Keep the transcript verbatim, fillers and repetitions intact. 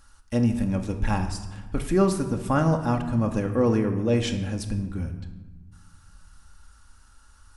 anything of the past, but feels that the final outcome of their earlier relation has been good.